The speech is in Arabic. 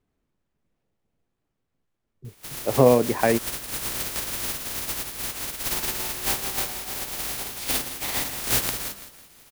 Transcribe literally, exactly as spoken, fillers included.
آه، دي حقيقة.